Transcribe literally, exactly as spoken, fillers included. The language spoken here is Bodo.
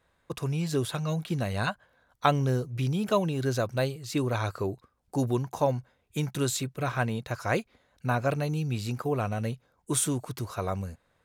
गथ'नि जौसाङाव गिनाया आंनो बिनि गावनि रोजाबनाय जिउ राहाखौ गुबुन खम इन्ट्रुसिभ राहानि थाखाय नागारनायनि मिजिंखौ लानानै उसु-खुथु खालामो।